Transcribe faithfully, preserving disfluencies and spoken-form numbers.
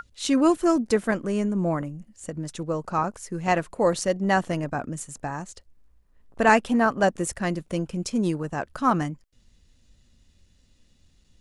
"She will feel differently in the morning," said Mister Wilcox, who had of course said nothing about Missus Bast. "But I cannot let this kind of thing continue without comment."